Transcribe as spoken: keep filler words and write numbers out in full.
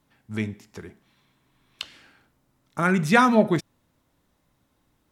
ventitré. Analizziamo questi